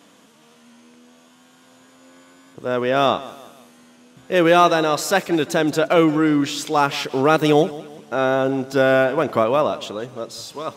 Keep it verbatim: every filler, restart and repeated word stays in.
There we are. Here we are then, our second attempt at Eau Rouge slash Raidillon. And uh, it went quite well, actually. That's, well,